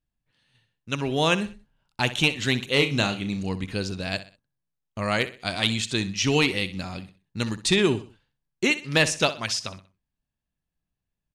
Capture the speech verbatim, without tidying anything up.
Number one, I can't drink eggnog anymore because of that. All right? I, I used to enjoy eggnog. Number two, it messed up my stomach.